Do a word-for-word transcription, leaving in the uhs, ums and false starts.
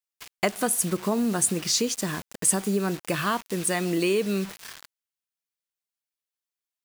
etwas zu bekommen, was eine Geschichte hat. Es hatte jemand gehabt in seinem Leben,